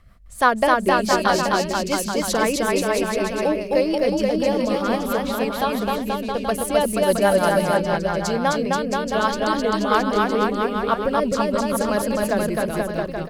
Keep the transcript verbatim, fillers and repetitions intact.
ਸਾਡਾ ਦੇਸ਼ ਅੱਜ ਜਿਸ ਉਚਾਈ ਤੇ ਉਹ ਕਈ ਅਜਿਹੀਆਂ ਮਹਾਨ ਸ਼ਖਸੀਅਤਾਂ ਦੀ ਤਪੱਸਿਆ ਦੀ ਵਜ੍ਹਾ ਨਾਲ ਜਿਨ੍ਹਾਂ ਨੇ ਰਾਸ਼ਟਰ ਨਿਰਮਾਣ ਲਈ ਆਪਣਾ ਜੀਵਨ ਸਮਰਪਿਤ ਕਰ ਦਿੱਤਾ।